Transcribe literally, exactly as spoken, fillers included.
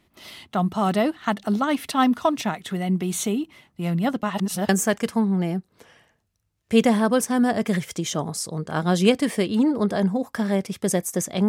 Don Pardo had a lifetime contract with N B C. The only other bad Ganz Zeit getrunken, nee. Peter Herbolzheimer ergriff die Chance und arrangierte für ihn und ein hochkarätig besetztes